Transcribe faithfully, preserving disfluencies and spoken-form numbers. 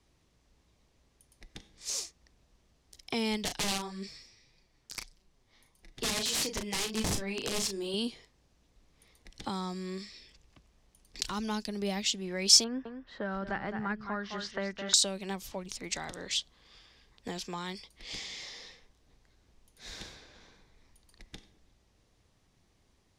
And, um, yeah, as you see, the ninety-three is me. Um, I'm not going to be actually be racing, so that and my car's just there just so I can have forty-three drivers. That's mine.